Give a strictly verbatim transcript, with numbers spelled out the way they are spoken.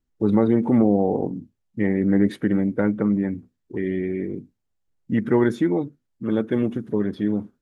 pues más bien como eh, medio experimental también. Eh, y progresivo, me late mucho el progresivo.